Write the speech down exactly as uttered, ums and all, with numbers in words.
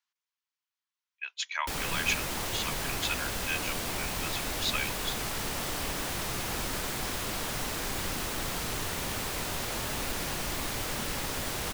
Its calculation also considered digital and physical sales.